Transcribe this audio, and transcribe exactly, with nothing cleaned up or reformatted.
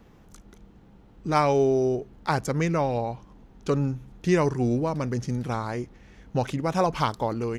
เราอาจจะไม่รอจนที่เรารู้ว่ามันเป็นชิ้นร้ายหมอคิดว่าถ้าเราผ่าก่อนเลย